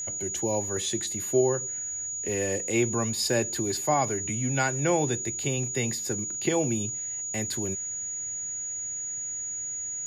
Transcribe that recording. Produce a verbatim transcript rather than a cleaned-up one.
Chapter twelve, verse sixty-four. Uh, Abram said to his father, "Do you not know that the king thinks to kill me and to..."